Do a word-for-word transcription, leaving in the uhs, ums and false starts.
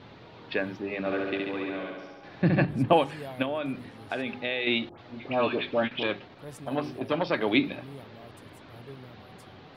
Gen Z and other people, you know, it's no one, no one, I think, A, you can have a good friendship, almost, it's almost like a weakness.